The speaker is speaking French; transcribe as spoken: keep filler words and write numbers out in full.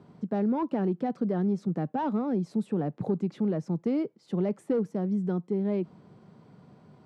Principalement car les quatre derniers sont à part, hein, ils sont sur la protection de la santé, sur l'accès aux services d'intérêt